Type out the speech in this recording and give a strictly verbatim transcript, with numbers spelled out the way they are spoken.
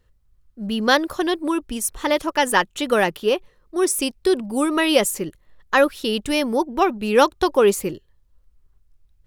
বিমানখনত মোৰ পিছফালে থকা যাত্ৰীগৰাকীয়ে মোৰ ছীটটোত গোৰ মাৰি আছিল আৰু সেইটোৱে মোক বৰ বিৰক্ত কৰিছিল।